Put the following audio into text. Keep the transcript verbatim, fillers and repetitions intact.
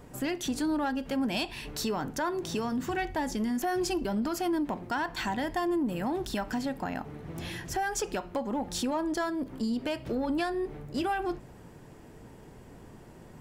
을 기준으로 하기 때문에 기원 전, 기원 후를 따지는 서양식 연도 세는 법과 다르다는 내용 기억하실 거예요. 서양식 역법으로 기원 전 이백오 년 일월부터